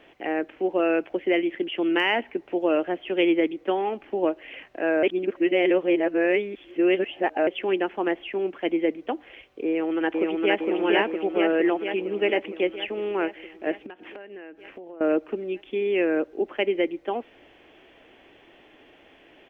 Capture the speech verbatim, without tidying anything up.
euh, pour euh, procéder à la distribution de masques, pour euh, rassurer les habitants, pour euh, améliorer l'accueil, et d'information auprès des habitants. Et on en a profité à ce moment-là pour euh, lancer une nouvelle application euh, euh, smartphone pour euh, communiquer euh, auprès des habitants.